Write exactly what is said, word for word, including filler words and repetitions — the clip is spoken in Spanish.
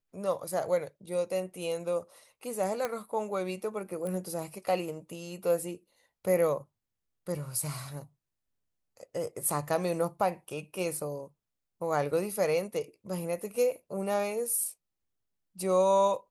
No, o sea, bueno, yo te entiendo. Quizás el arroz con huevito, porque bueno, tú sabes que calientito, así, pero, pero, o sea, eh, sácame unos panqueques o, o algo diferente. Imagínate que una vez yo